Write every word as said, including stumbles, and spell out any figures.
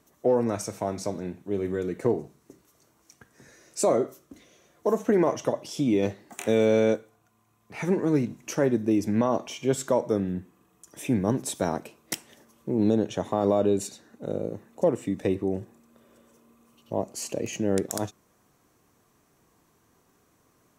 or unless I find something really, really cool. So, what I've pretty much got here, uh, haven't really traded these much, just got them a few months back. Little miniature highlighters, uh, quite a few people like stationary items.